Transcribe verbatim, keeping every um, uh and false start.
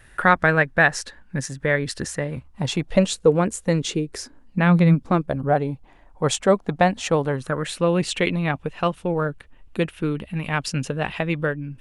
Crop I like best, Missus Bear used to say, as she pinched the once thin cheeks, now getting plump and ruddy, or stroked the bent shoulders that were slowly straightening up with healthful work, good food, and the absence of that heavy burden